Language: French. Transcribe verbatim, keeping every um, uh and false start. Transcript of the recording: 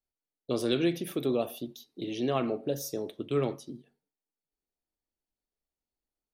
Dans un objectif photographique, il est généralement placé entre deux lentilles.